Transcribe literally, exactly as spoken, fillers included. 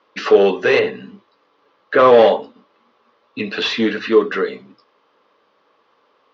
before then, go on in pursuit of your dream.